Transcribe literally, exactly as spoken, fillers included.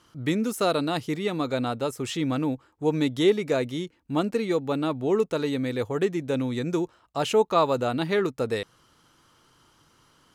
ಬಿಂದುಸಾರನ ಹಿರಿಯ ಮಗನಾದ ಸುಶೀಮನು ಒಮ್ಮೆ ಗೇಲಿಗಾಗಿ ಮಂತ್ರಿಯೊಬ್ಬನ ಬೋಳು ತಲೆಯ ಮೇಲೆ ಹೊಡೆದಿದ್ದನು ಎಂದು ಅಶೋಕಾವದಾನ ಹೇಳುತ್ತದೆ.